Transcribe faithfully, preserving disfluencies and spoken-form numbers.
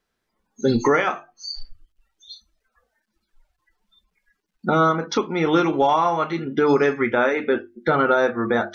than grout. Um, it took me a little while. I didn't do it every day, but done it over about